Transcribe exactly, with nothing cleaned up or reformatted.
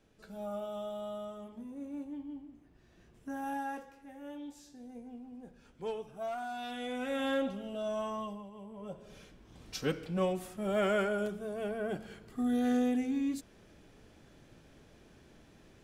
Coming that can sing both high and low. Trip no further, pretty